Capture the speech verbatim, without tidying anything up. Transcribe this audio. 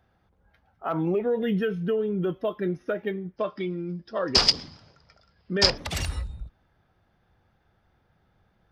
I'm literally just doing the fucking second fucking target. Miss.